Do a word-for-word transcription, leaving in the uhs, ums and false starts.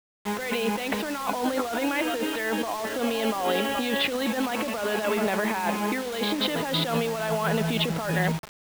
Brady, thanks for not only loving my sister, but also me and Molly. You've truly been like a brother that we've never had. Your relationship has shown me what I want in a future partner.